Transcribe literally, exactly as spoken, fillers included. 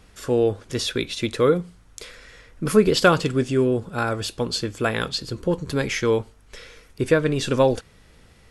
for this week's tutorial. Before you get started with your uh, responsive layouts, it's important to make sure if you have any sort of old